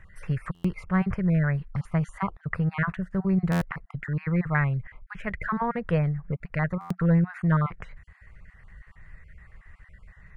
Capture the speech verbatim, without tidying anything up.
he fully explained to Mary as they sat looking out of the window at the dreary rain, which had come on again with the gathering gloom of night.